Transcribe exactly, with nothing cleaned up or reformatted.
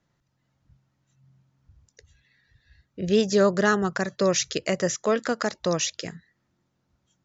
видеограмма картошки это сколько картошки